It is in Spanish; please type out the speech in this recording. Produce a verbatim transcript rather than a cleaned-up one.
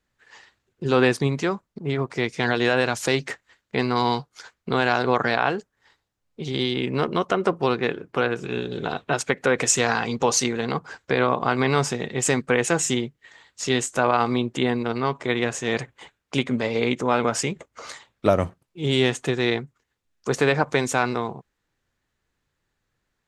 Lo desmintió, dijo que, que en realidad era fake, que no, no era algo real. Y no, no tanto por el, por el a- aspecto de que sea imposible, ¿no? Pero al menos eh, esa empresa sí, sí estaba mintiendo, ¿no? Quería hacer clickbait o algo así. Claro. Y este de, pues te deja pensando